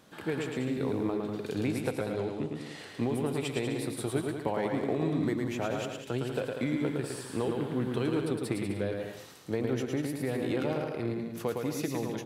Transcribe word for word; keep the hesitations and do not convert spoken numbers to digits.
Spielt und man liest dabei Noten, muss man sich ständig so zurückbeugen, um mit dem Schallstrich da über das Notenpult drüber zu zählen, weil wenn du spielst wie ein Irrer im Fortissimo und du